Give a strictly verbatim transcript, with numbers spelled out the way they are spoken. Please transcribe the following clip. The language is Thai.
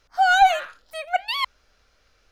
เฮ้ยจริงปะเนี่ย